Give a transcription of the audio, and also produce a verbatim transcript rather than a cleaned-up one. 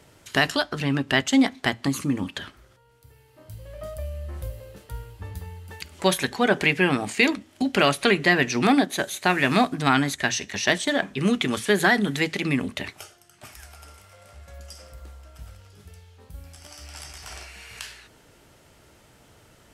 pekla, vreme pečenja petnaest minuta. Posle kora pripremamo fil, u preostalih devet žumanaca stavljamo dvanaest kašika šećera i mutimo sve zajedno dve do tri minute.